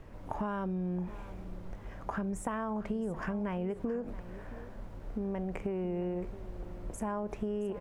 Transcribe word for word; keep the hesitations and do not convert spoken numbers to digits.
ความความเศร้าที่อยู่ข้างในลึกๆมันคือเศร้าที่